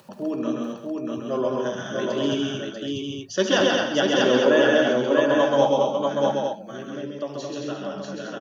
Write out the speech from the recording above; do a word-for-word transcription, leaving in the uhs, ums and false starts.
พูดเนาะพูดเนาะเราลองหาไปที่ไปที่สักอย่างอย่างเดียวก็ได้เดี๋ยวเราลองบอกลองบอกไม่ไม่ต้องเชื่อสัก